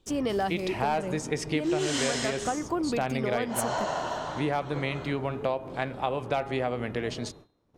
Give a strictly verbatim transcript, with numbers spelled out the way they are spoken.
It has this escape tunnel where we are standing right now. We have the main tube on top, and above that we have a ventilation.